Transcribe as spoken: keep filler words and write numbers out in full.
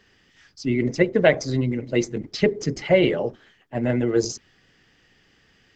So you're going to take the vectors and you're going to place them tip to tail, and then there was